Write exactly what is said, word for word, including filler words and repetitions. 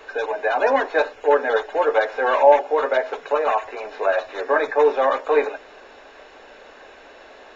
that went down. They weren't just ordinary quarterbacks. They were all quarterbacks of playoff teams last year. Bernie Kosar of Cleveland.